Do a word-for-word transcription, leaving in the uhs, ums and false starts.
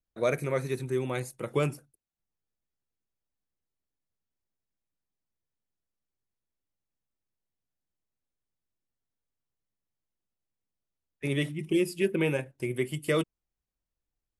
Agora que não vai ser dia trinta e um mais, pra quando? Tem que ver o que que tem esse dia também, né? Tem que ver o que que é o.